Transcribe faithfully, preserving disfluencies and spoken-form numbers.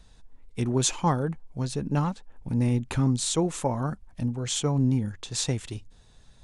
It was hard, was it not, when they had come so far and were so near to safety?